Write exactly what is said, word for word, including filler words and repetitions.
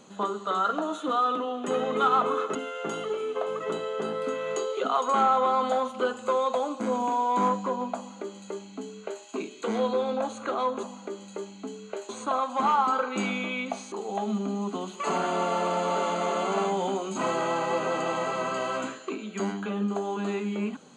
faltarnos la luna y hablábamos de todo un poco y todo nos causaba risa como dos tontos y yo que no veía